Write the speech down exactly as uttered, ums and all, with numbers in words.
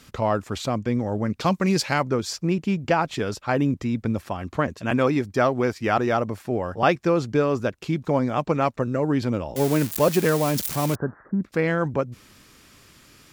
card for something, or when companies have those sneaky gotchas hiding deep in the fine print. And I know you've dealt with yada yada before, like those bills that keep going up and up for no reason at all, or when budget airlines promise a cheap fare but